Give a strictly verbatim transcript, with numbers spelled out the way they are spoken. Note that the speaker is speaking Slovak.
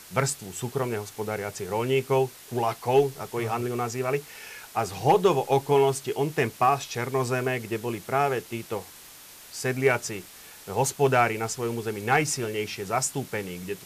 vrstvu súkromne hospodáriacich roľníkov, kulakov, ako ich handlivo nazývali. A zhodovo okolností on ten pás černozeme, kde boli práve títo sedliaci hospodári na svojom území najsilnejšie zastúpení, kde